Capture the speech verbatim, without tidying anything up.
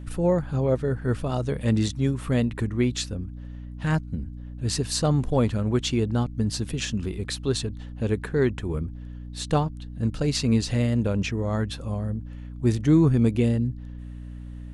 Before, however, her father and his new friend could reach them, Hatton, as if some point on which he had not been sufficiently explicit had occurred to him, stopped and, placing his hand on Gerard's arm, withdrew him again